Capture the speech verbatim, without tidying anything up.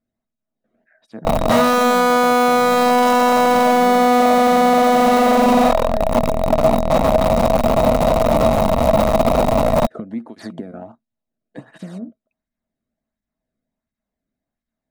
그걸 믿고 있을게 나. 응?